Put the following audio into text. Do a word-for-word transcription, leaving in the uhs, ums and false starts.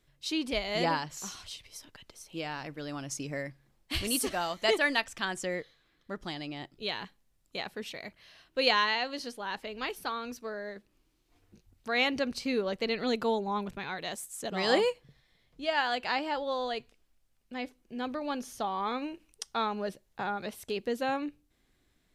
She did? Yes. Oh, she'd be so good to see. Yeah, I really want to see her. We need to go. That's our next concert. We're planning it. Yeah. Yeah, for sure. But yeah, I was just laughing. My songs were random too. Like, they didn't really go along with my artists at really? all. Really? Yeah, like I had, well, like my number one song um, was um, Escapism.